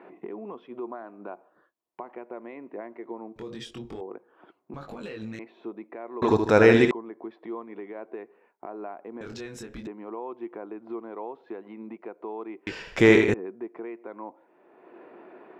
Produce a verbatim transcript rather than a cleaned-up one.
E uno si domanda pacatamente, anche con un po' di stupore, ma qual è il nesso di Carlo Cottarelli con le questioni legate alla emergenza epidemiologica, alle zone rosse, agli indicatori che eh, decretano